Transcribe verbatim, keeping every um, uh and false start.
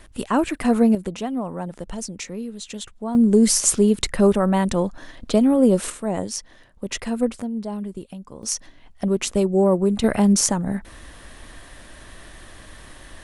The outer covering of the general run of the peasantry was just one loose-sleeved coat or mantle, generally of fraise, which covered them down to the ankles, and which they wore winter and summer.